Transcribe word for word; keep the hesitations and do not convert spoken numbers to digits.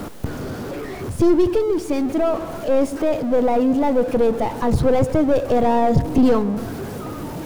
Se ubica en el centro este de la isla de Creta, al sureste de Heraclión.